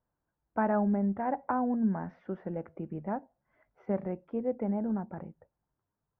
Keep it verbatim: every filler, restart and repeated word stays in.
Para aumentar aún más su selectividad, se requiere tener una pared.